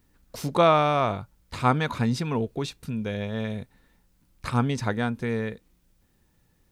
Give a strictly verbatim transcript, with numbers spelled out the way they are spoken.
구가 담에 관심을 얻고 싶은데 담이 자기한테